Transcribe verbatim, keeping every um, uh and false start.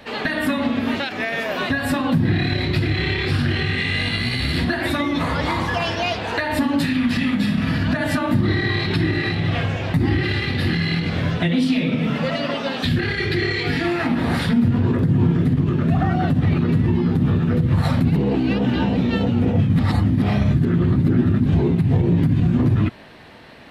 That song. That song. That song. That song. That song. Initiate.